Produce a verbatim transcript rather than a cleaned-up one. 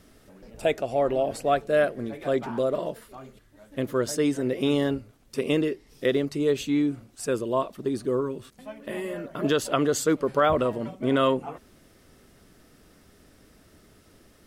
take a hard loss like that when you've played your butt off, and for a season to end, to end it at M T S U says a lot for these girls. And I'm just, I'm just super proud of them, you know.